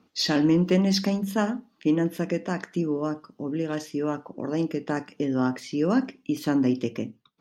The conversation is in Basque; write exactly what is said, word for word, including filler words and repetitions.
Salmenten eskaintza, finantzaketa aktiboak, obligazioak, ordainketak edo akzioak izan daiteke.